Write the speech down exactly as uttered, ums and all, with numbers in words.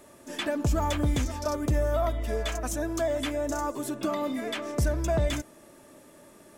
Them try me, but we dey okay. I say many and I go to Tommy. Say many.